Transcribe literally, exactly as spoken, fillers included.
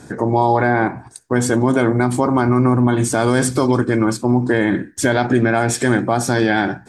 Como ahora, pues hemos de alguna forma no normalizado esto porque no es como que sea la primera vez que me pasa, ya